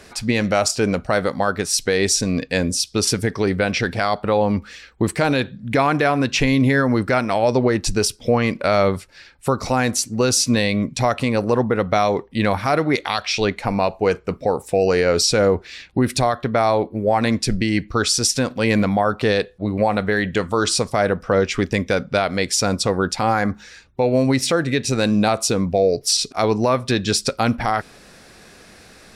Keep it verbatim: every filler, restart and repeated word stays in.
to be invested in the private market space and, and specifically venture capital. And we've kind of gone down the chain here, and we've gotten all the way to this point of, for clients listening, talking a little bit about, you know, how do we actually come up with the portfolio? So we've talked about wanting to be persistently in the market. We want a very diversified approach. We think that that makes sense over time. But when we start to get to the nuts and bolts, I would love to just unpack